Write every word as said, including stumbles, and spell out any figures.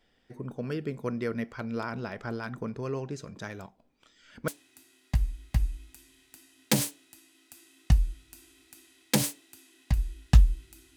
คุณคงไม่เป็นคนเดียวในพันล้านหลายพันล้านคนทั่วโลกที่สนใจหรอก